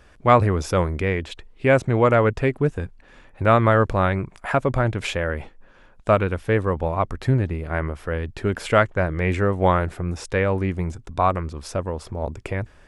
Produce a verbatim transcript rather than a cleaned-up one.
While he was so engaged, he asked me what I would take with it, and on my replying, half a pint of sherry, thought it a favorable opportunity, I am afraid, to extract that measure of wine from the stale leavings at the bottoms of several small decanters.